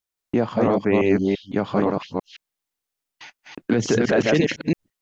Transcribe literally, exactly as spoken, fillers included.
يا خرابي، يا خرابي. بس في ألفين